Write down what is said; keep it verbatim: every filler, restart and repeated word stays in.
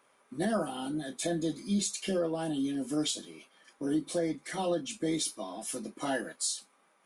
Narron attended East Carolina University, where he played college baseball for the Pirates.